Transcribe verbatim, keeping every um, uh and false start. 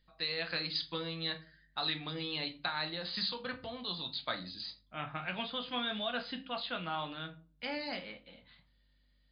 Inglaterra, Espanha, Alemanha, Itália, se sobrepondo aos outros países. Aham. É como se fosse uma memória situacional, né? É, é, é.